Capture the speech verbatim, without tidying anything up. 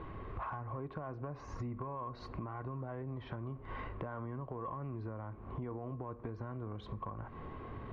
پرهای تو از بس زیباست مردم برای نشانی در میان قرآن میذارن یا با اون باد بزن درست میکنن.